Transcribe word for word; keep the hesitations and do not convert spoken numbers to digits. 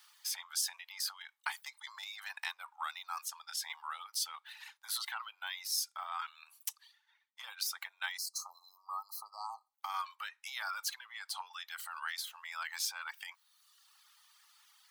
same vicinity, so we, I think we may even end up running on some of the same roads. So this was kind of a nice, um, yeah, just like a nice training run for that. Um, but yeah, that's going to be a totally different race for me. Like I said, I think